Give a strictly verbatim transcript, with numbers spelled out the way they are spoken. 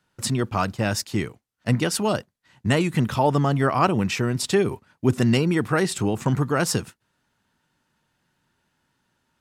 It's in your podcast queue. And guess what? Now you can call them on your auto insurance too with the Name Your Price tool from Progressive.